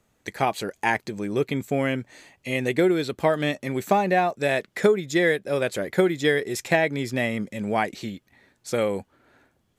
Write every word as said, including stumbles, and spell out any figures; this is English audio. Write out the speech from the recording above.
The cops are actively looking for him, and they go to his apartment, and we find out that Cody Jarrett, oh, that's right, Cody Jarrett is Cagney's name in White Heat. So